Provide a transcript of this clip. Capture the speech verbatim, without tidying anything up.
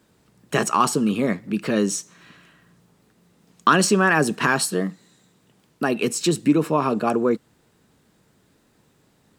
That's awesome to hear, because honestly, man, as a pastor, like, it's just beautiful how God works.